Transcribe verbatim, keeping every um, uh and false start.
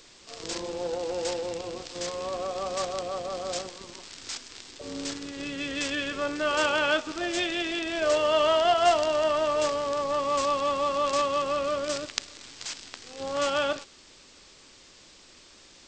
Even as the